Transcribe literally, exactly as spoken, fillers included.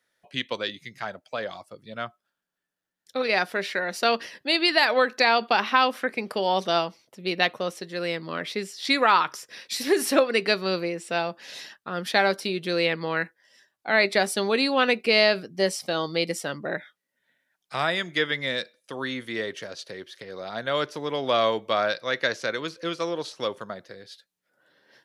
people that you can kind of play off of, you know? Oh, yeah, for sure. So maybe that worked out, but how freaking cool, though, to be that close to Julianne Moore. She's She rocks. She's in so many good movies. So um, shout out to you, Julianne Moore. All right, Justin, what do you want to give this film, May December? I am giving it three V H S tapes, Kayla. I know it's a little low, but like I said, it was it was a little slow for my taste.